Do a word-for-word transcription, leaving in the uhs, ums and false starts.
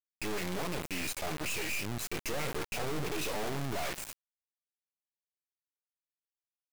During one of these conversations, the driver told of his own life.